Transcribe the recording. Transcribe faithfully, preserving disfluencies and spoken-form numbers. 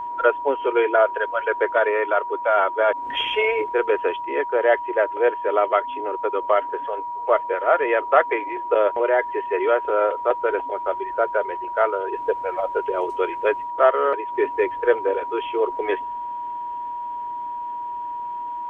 răspunsului la întrebările pe care el ar putea avea și trebuie să știe că reacțiile adverse la vaccinuri, pe de-o parte, sunt foarte rare, iar dacă există o reacție serioasă, toată responsabilitatea medicală este preluată de autorități, dar riscul este extrem de redus și oricum este